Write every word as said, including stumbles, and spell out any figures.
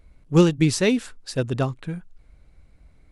"Will it be safe?" said the doctor.